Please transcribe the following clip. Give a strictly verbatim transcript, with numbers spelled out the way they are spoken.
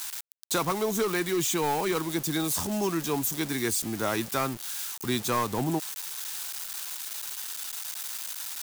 자, 박명수의 라디오쇼 여러분께 드리는 선물을 좀 소개해드리겠습니다. 일단 우리 저 너무너무